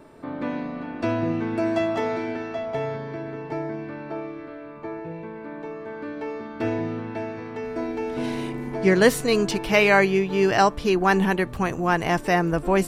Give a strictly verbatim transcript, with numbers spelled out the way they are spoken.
You're listening to K R U U L P one hundred point one F M, the voice